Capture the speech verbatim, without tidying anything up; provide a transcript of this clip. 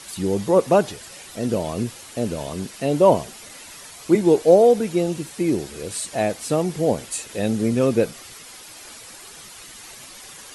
It's your budget, and on and on and on. We will all begin to feel this at some point, and we know that